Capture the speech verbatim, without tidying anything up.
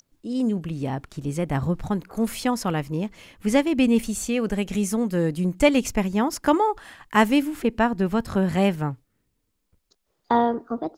inoubliable qui les aide à reprendre confiance en l'avenir. Vous avez bénéficié, Audrey Grison, de, d'une telle expérience. Comment avez-vous fait part de votre rêve ? euh, En fait,